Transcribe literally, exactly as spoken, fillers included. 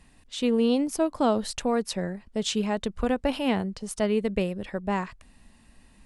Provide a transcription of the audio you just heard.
She leaned so close towards her that she had to put up a hand to steady the babe at her back.